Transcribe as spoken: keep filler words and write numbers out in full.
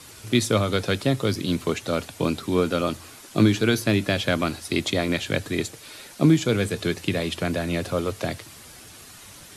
Visszahallgathatják az infostart pont hu oldalon. A műsor összeállításában Szécsi Ágnes vett részt. A műsorvezetőt Király István Dánielt hallották.